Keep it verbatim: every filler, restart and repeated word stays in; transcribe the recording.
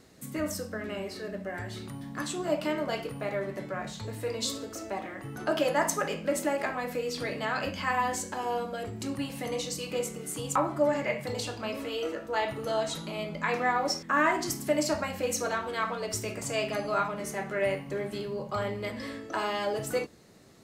Still super nice with the brush. Actually, I kind of like it better with the brush. The finish looks better. Okay, that's what it looks like on my face right now. It has um, a dewy finish, as you guys can see. I will go ahead and finish up my face, apply blush and eyebrows. I just finished up my face. Wala muna akong lipstick kasi gagawa ako ng separate review on uh, lipstick.